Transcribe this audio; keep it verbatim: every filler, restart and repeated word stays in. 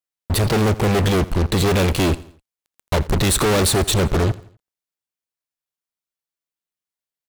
బాధ్యతల్లో కొన్నిటిని పూర్తి చేయడానికి అప్పు తీసుకోవాల్సి వచ్చినప్పుడు